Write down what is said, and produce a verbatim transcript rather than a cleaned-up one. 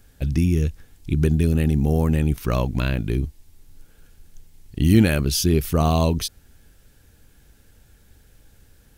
idea you've been doing any more than any frog might do. You never see frogs.